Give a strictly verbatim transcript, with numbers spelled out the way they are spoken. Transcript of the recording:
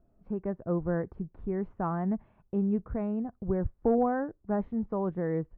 take us over to Kherson in Ukraine, where four Russian soldiers